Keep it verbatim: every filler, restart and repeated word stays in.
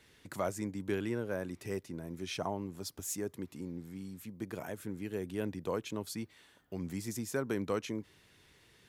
quasi in die Berliner Realität hinein. Wir schauen, was passiert mit ihnen, wie, wie begreifen, wie reagieren die Deutschen auf sie und wie sie sich selber im Deutschen